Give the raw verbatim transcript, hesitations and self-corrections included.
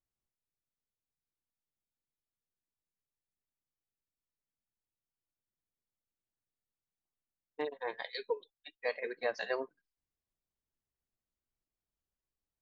হ্যাঁ হ্যাঁ হ্যাঁ, এরকম ক্রিয়েটিভিটি আছে যেমন